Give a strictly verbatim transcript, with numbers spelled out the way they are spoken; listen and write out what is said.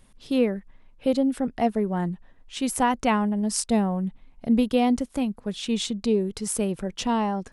Here, hidden from everyone, she sat down on a stone and began to think what she should do to save her child.